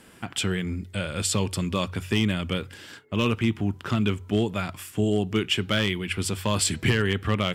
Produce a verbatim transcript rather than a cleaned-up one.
capturing uh, Assault on Dark Athena, but a lot of people kind of bought that for Butcher Bay, which was a far superior product.